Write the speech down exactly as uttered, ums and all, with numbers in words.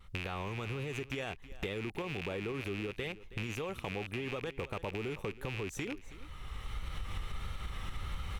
গাঁৱৰ মানুহে যেতিয়া তেওঁলোকৰ মোবাইলৰ জৰিয়তে নিজৰ সামগ্ৰীৰ বাবে টকা পাবলৈ সক্ষম হৈছিল